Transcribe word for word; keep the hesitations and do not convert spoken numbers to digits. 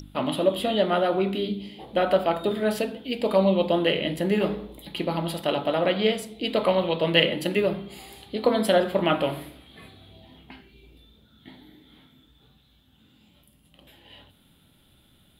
Vamos a la opción llamada W P Data Factory Reset y tocamos botón de encendido. Aquí bajamos hasta la palabra Yes y tocamos botón de encendido y comenzará el formato.